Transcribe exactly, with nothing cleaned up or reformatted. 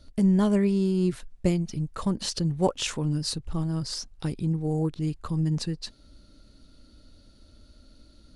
Another eve bent in constant watchfulness upon us, I inwardly commented.